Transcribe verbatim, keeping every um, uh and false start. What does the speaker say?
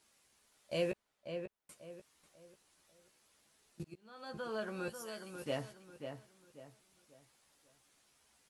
Evet, evet, evet, evet. Yunan adaları mı özellikle?